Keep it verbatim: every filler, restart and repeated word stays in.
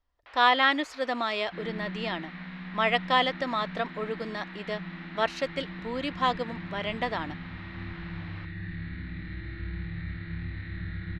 കാലാനുസൃതമായ ഒരു നദിയാണ്. മഴക്കാലത്ത് മാത്രം ഒഴുകുന്ന ഇത് വർഷത്തിൽ ഭൂരിഭാഗവും വരണ്ടതാണ്.